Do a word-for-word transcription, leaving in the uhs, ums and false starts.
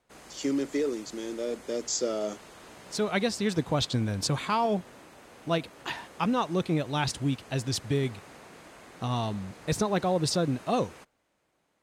human feelings, man. That that's. Uh... So I guess here's the question then. So how, like, I'm not looking at last week as this big. Um, it's not like all of a sudden, oh,